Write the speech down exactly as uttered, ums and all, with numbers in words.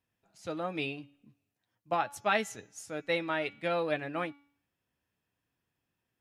Salome bought spices so that they might go and anoint